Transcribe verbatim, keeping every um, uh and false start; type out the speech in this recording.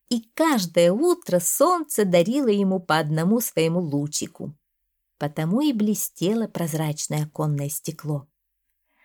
и каждое утро солнце дарило ему по одному своему лучику. Потому и блестело прозрачное оконное стекло.